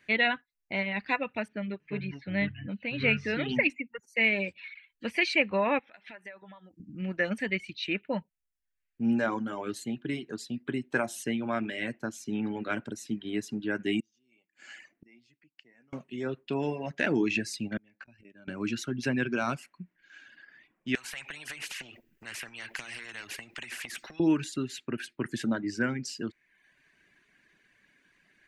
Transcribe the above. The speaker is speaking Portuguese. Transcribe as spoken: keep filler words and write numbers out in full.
É, acaba passando por isso, né? Não tem jeito. Eu não sei se você... Você chegou a fazer alguma mudança desse tipo? Não, não. Eu sempre, eu sempre tracei uma meta, assim, um lugar para seguir, assim, já desde, desde pequeno. E eu tô até hoje, assim, na minha carreira, né? Hoje eu sou designer gráfico e eu sempre investi nessa minha carreira. Eu sempre fiz cursos profissionalizantes. Eu